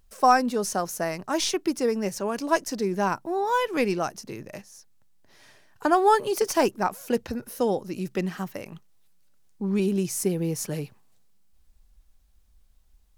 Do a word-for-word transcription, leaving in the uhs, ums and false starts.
find yourself saying, I should be doing this, or I'd like to do that, or I'd really like to do this. And I want you to take that flippant thought that you've been having really seriously.